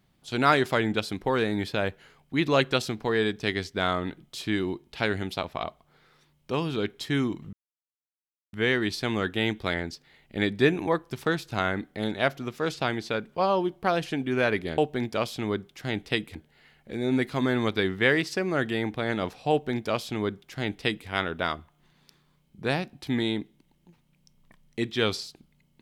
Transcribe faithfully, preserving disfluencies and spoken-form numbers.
So now you're fighting Dustin Poirier and you say, we'd like Dustin Poirier to take us down to tire himself out. Those are two very similar game plans, and it didn't work the first time, and after the first time he said, well, we probably shouldn't do that again, hoping Dustin would try and take him. And then they come in with a very similar game plan of hoping Dustin would try and take Conor down. That, to me, it just,